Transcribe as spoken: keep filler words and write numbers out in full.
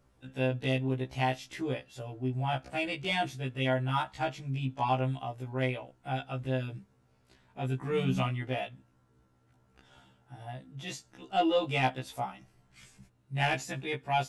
the bed would attach to it. So we want to plane it down so that they are not touching the bottom of the rail, uh, of the of the grooves on your bed. Uh, just a little gap is fine. Now it's simply a process